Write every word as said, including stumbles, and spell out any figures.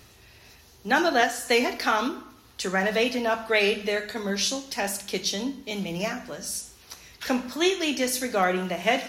Nonetheless, they had come to renovate and upgrade their commercial test kitchen in Minneapolis, completely disregarding the head